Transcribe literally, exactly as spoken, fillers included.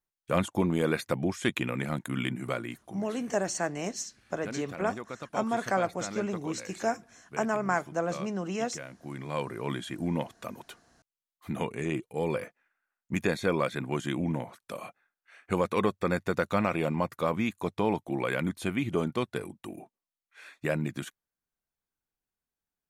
Janskun mielestä bussikin on ihan kyllin hyvä liikkumis. Molt interessant és, per exemple, emmarcar la qüestió lingüística en el marc de les minories. Ikään kuin Lauri olisi unohtanut. No ei ole. Miten sellaisen voisi unohtaa? He ovat odottaneet tätä Kanarian matkaa viikkotolkulla ja nyt se vihdoin toteutuu. Jännitys